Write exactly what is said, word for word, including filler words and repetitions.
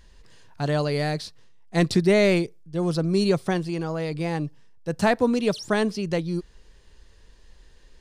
at L A X. And today, there was a media frenzy in L A again. The type of media frenzy that you